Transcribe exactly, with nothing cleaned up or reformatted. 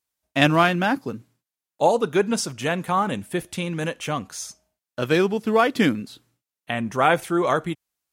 And Ryan Macklin. All the goodness of Gen Con in fifteen-minute chunks. Available through iTunes. And Drive-Thru R P G.